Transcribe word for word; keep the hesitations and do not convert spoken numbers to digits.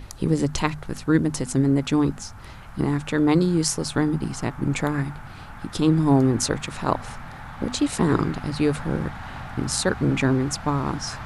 He was attacked with rheumatism in the joints, and after many useless remedies had been tried, he came home in search of health, which he found, as you have heard, in certain German spas.